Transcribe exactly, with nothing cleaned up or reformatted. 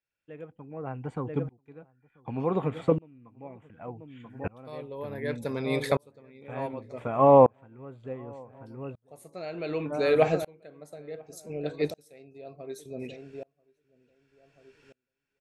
اللي جابت مجموعة هندسة وطب وكده، هم برضه كانوا في صدمة من مجموعهم في الأول، يعني وأنا اه جايب اللي هو انا جايب تمانين ثمانين خمسة وتمانين فاهم، العبط ده. فاه فاللي هو ازاي يا اسطى، فاللي هو خاصة علم علوم تلاقي الواحد فيهم كان مثلا جايب تسعين يقول لك ايه تسعين دي يا نهار اسود انا مش